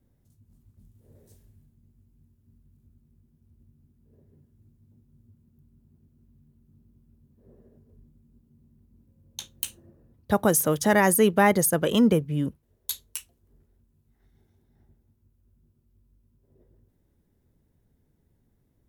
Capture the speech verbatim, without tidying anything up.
Takwas sau tara zai ba da saba'in da biyu.